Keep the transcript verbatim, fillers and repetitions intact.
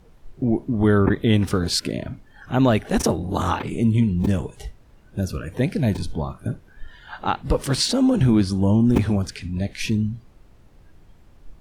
we're in for a scam. I'm like, that's a lie, and you know it. That's what I think, and I just block them. Uh, but for someone who is lonely, who wants connection,